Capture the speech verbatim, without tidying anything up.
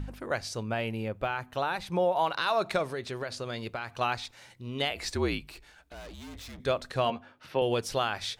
And for WrestleMania Backlash, more on our coverage of WrestleMania Backlash next week. Uh, YouTube.com forward slash